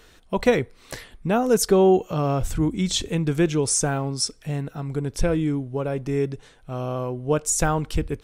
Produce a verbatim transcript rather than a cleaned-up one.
Okay, now let's go uh, through each individual sounds, and I'm going to tell you what I did, uh, what sound kit it